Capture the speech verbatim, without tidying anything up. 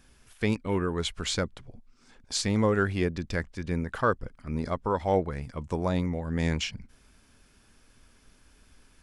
Faint odor was perceptible, the same odor he had detected in the carpet on the upper hallway of the Langmore mansion.